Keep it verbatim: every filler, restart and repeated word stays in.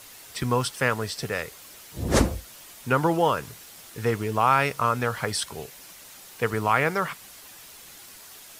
to most families today. Number one, they rely on their high school. They rely on their